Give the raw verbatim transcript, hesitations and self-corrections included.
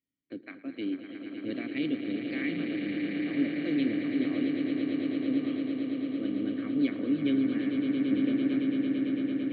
Thực tập á thì người ta thấy được những cái mà mình nỗ lực á, tất nhiên mình hổng giỏi đúng rồi, mình mình hổng giỏi nhưng mà mình chân thật.